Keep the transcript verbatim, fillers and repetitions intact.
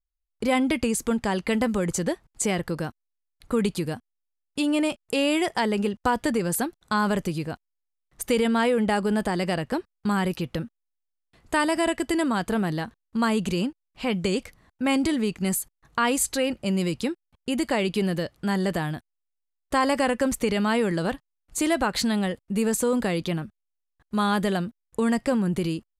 രണ്ട് ടീസ്പൂൺ കൽക്കണ്ടം പൊടിച്ചത് ചേർക്കുക. കുടിക്കുക. ഇങ്ങനെ ഏഴ് അല്ലെങ്കിൽ പത്ത് ദിവസം ആവർത്തിക്കുക. സ്ഥിരമായി ഉണ്ടാകുന്ന തലകറക്കം മാറിക്കിട്ടും. തലകറക്കത്തിന് മാത്രമല്ല, migraine, headache, mental weakness, I strain എന്നിവയ്ക്കും ഇത് കഴിക്കുന്നത് നല്ലതാണ്. തലകറക്കം സ്ഥിരമായുള്ളവർ ചില ഭക്ഷണങ്ങൾ ദിവസവും കഴിക്കണം. മാതളം, ഉണക്കമുന്തിരി,